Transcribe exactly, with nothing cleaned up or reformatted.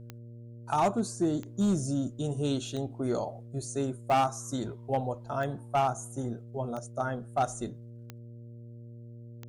How to say easy in Haitian Creole? You say facile. One more time, facile. One last time, facile.